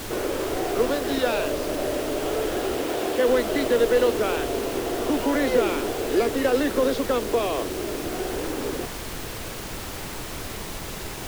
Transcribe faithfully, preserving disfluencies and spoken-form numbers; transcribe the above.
Rubén Díaz. Qué buen quite de pelota. Cucurella la tira lejos de su campo.